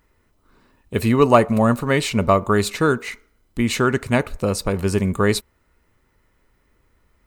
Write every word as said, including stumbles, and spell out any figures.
If you would like more information about Grace Church, be sure to connect with us by visiting Grace.